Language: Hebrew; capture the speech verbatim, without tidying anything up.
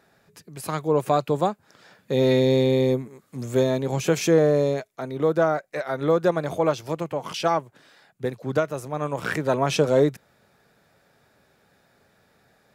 בסך הכל הופעה טובה, ואני חושב שאני לא יודע, אני לא יודע אם אני יכול להשוות אותו עכשיו, בנקודת הזמן הנוכחית על מה שראית,